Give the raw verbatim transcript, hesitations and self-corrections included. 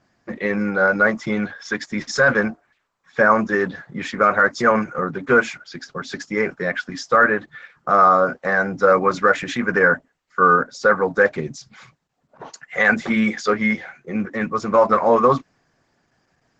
in uh, nineteen sixty-seven, founded Yeshivat Har Etzion, or the Gush, or sixty-eight, they actually started, uh, and uh, was Rosh Yeshiva there for several decades. And he, so he in, in, was involved in all of those